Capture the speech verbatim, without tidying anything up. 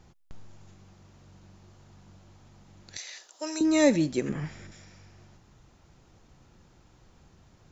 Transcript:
у меня видимо